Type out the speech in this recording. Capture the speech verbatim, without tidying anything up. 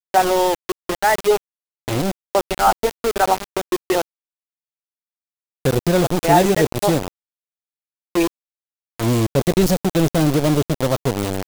a los funcionarios, ¿sí? Porque no hacen su trabajo en condiciones. ¿Te refieres a los funcionarios de prisión? Sí. ¿Y por qué piensas tú que no están llevando su trabajo bien?